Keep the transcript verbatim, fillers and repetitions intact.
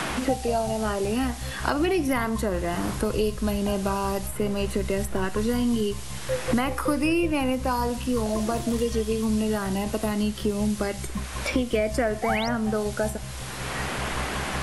छुट्टियाँ होने वाली हैं, अब मेरे एग्ज़ाम चल रहे हैं, तो एक महीने बाद से मेरी छुट्टियाँ स्टार्ट हो जाएंगी। मैं खुद ही नैनीताल की हूँ, बट मुझे जगह घूमने जाना है, पता नहीं क्यों, बट ठीक है चलते हैं हम लोगों का।